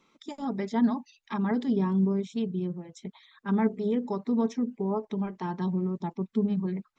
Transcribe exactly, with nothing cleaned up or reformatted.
কি হবে জানো, আমারও তো ইয়াং বয়সেই বিয়ে হয়েছে। আমার বিয়ের কত বছর পর তোমার দাদা হলো, তারপর তুমি হলে।